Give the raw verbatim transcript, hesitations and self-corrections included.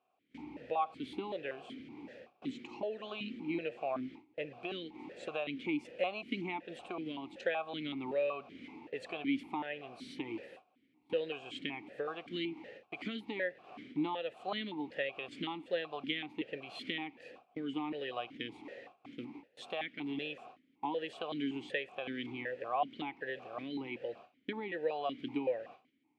box of cylinders is totally uniform and built so that in case anything happens to it while it's traveling on the road, it's going to be fine and safe. Cylinders are stacked vertically. Because they're not a flammable tank and it's non-flammable gas, they can be stacked horizontally like this. So stack underneath. All of these cylinders are safe that are in here. They're all placarded, they're all labeled. They're ready to roll out the door.